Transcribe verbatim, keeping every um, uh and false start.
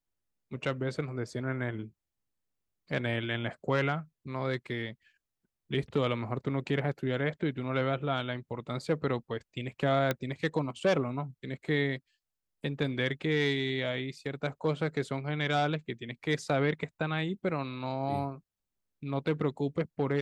Muchas veces nos decían en el, en el, en la escuela, ¿no? De que, listo, a lo mejor tú no quieres estudiar esto y tú no le ves la, la importancia, pero pues tienes que, tienes que conocerlo, ¿no? Tienes que entender que hay ciertas cosas que son generales, que tienes que saber que están ahí, pero Sí, no, no te preocupes por, e-